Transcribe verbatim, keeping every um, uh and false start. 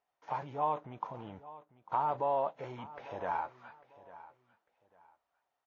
فریاد میکنیم ابا ای پدر.